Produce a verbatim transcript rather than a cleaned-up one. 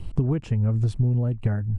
The Witching of this Moonlight Garden.